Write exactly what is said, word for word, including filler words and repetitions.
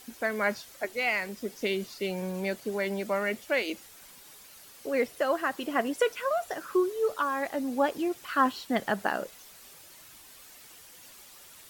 so much again to teaching Milky Way Newborn Retreat. We're so happy to have you. So tell us who you are and what you're passionate about.